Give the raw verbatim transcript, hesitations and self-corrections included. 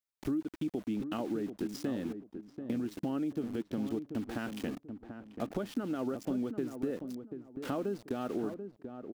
through the people being outraged at sin, and responding to victims with compassion. A question I'm now wrestling with is this: how does God or